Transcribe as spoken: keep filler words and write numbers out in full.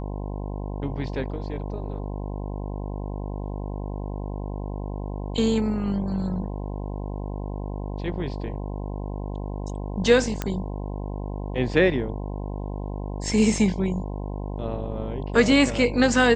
¿Tú fuiste al concierto? No. Em, Sí fuiste. yo sí fui. ¿En serio? Sí, sí fui. Ay, qué Oye, es que bacano. no sabes.